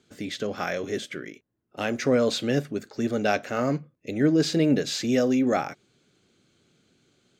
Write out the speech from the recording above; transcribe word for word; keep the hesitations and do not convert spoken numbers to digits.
Northeast Ohio history. I'm Troy L. Smith with Cleveland dot com, and you're listening to C L E Rock.